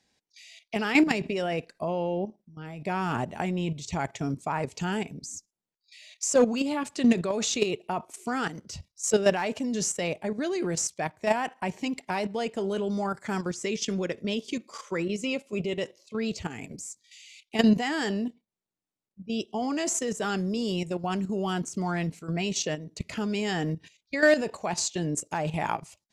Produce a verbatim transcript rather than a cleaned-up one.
And I might be like, oh my God, I need to talk to him five times. So we have to negotiate up front so that I can just say, I really respect that. I think I'd like a little more conversation. Would it make you crazy if we did it three times? And then the onus is on me, the one who wants more information, to come in. Here are the questions I have.